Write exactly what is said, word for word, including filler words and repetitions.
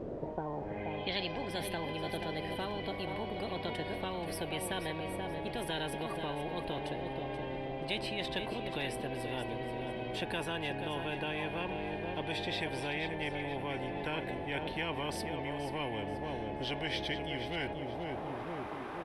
Jeżeli Bóg został w nim otoczony chwałą, to i Bóg go otoczy chwałą w sobie samym i to zaraz go chwałą otoczy. Dzieci, jeszcze krótko jestem z wami. Przykazanie nowe daję wam, abyście się wzajemnie miłowali tak, jak ja was umiłowałem, żebyście i wy